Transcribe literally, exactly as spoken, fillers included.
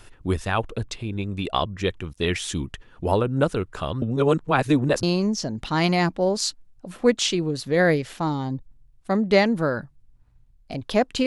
without attaining the object of their suit, while another comes with beans and pineapples, of which she was very fond, from Denver, and kept